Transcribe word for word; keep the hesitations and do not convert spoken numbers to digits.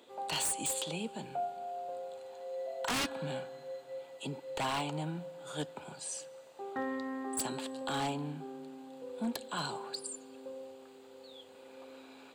Das ist Leben. Atme in deinem Rhythmus. Sanft ein und aus.